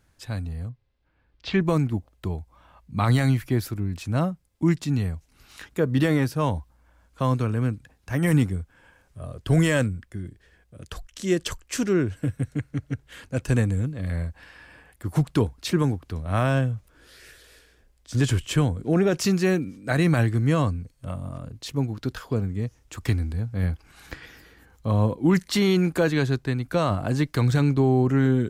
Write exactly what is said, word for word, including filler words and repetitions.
차 아니에요? 칠 번 국도 망향휴게소를 지나 울진이에요. 그러니까 밀양에서 강원도 가려면 당연히 그 어, 동해안 그 어, 토끼의 척추를 나타내는 예, 그 국도 칠 번 국도. 아유 진짜 좋죠. 오늘 같이 이제 날이 맑으면 어, 칠 번 국도 타고 가는 게 좋겠는데요. 예. 어, 울진까지 가셨다니까 아직 경상도를